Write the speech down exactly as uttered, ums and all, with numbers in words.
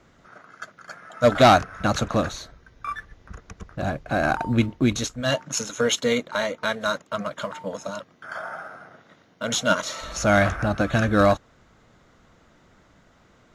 Oh God, not so close. Uh, uh, we we just met. This is the first date. I I'm not I'm not comfortable with that. I'm just not. Sorry, not that kind of girl.